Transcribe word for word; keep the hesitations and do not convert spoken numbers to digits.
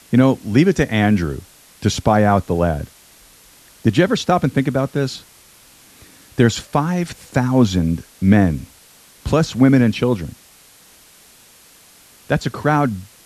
You know, leave it to Andrew to spy out the lad. Did you ever stop and think about this? There's five thousand men, plus women and children. That's a crowd